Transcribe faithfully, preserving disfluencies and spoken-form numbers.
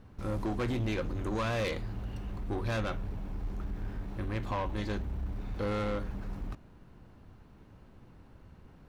เออกูก็ยินดีกับมึงด้วยกูแค่แบบยังไม่พร้อมที่จะเออ